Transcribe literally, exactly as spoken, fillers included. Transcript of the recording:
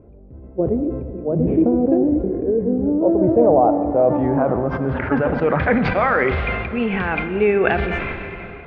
What do you, what did you say? Also, we sing a lot, so if you haven't listened to this episode, I'm sorry. We have new episodes.